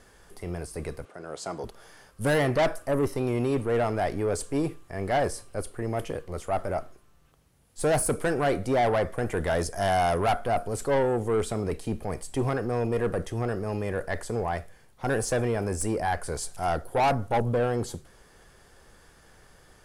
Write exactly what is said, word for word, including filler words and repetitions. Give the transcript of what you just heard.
fifteen minutes to get the printer assembled. Very in-depth, everything you need right on that U S B. And guys, that's pretty much it. Let's wrap it up. So that's the PrintRite D I Y printer, guys, uh, wrapped up. Let's go over some of the key points. two hundred millimeter by two hundred millimeter X and Y, one hundred seventy on the Z axis, uh, quad bulb bearings.